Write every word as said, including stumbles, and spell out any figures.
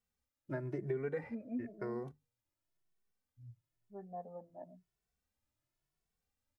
nanti dulu deh gitu. Benar-benar.